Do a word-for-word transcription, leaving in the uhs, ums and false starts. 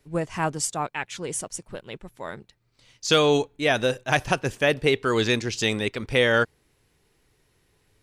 with how the stock actually subsequently performed. So, yeah, the I thought the Fed paper was interesting. They compare